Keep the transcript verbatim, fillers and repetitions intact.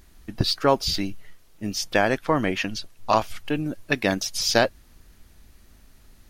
The Streltsy in static formations, often against set